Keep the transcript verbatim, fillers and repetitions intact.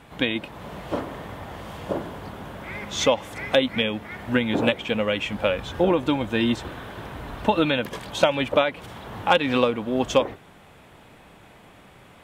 big, soft eight mil Ringers Next Generation pellets. All I've done with these, put them in a sandwich bag, added a load of water,